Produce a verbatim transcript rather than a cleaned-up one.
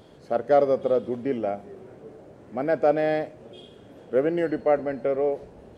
ಸರ್ಕಾರದ ಹತ್ರ ದುಡ್ಡಿಲ್ಲ. ಮೊನ್ನೆ ತಾನೇ ರೆವಿನ್ಯೂ ಡಿಪಾರ್ಟ್ಮೆಂಟರು